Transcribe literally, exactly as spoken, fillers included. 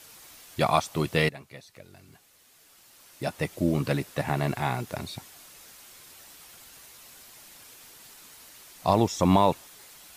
ja astui teidän keskellenne, ja te kuuntelitte hänen ääntänsä. Alussa Malt